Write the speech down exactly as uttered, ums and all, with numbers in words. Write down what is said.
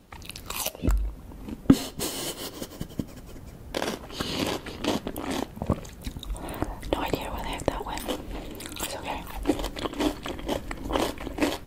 No idea where the heck that went. It's okay.